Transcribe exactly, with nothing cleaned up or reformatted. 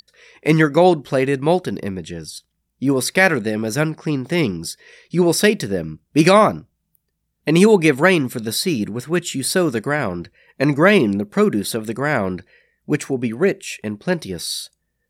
and your gold-plated molten images. You will scatter them as unclean things. You will say to them, Begone! And he will give rain for the seed with which you sow the ground, and grain the produce of the ground, which will be rich and plenteous.